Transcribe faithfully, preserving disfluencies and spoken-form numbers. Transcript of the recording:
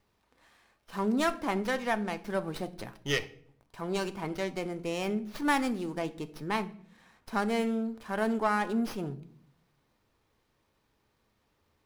경력 단절이란 말 들어보셨죠? 예. 경력이 단절되는 데엔 수많은 이유가 있겠지만 저는 결혼과 임신,